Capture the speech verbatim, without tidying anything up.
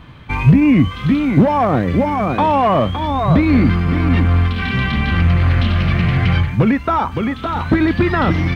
D D Y Y R D Balita Balita Pilipinas.